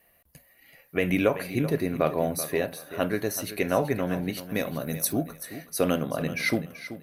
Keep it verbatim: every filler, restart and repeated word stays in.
Wenn die Lok hinter den Waggons fährt, handelt es sich genau genommen nicht mehr um einen Zug, sondern um einen Schub.